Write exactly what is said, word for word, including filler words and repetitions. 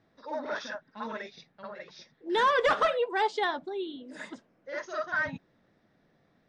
Oh, Russia. I want to eat you. I want to eat you. No, don't eat Russia, please. It's so tiny.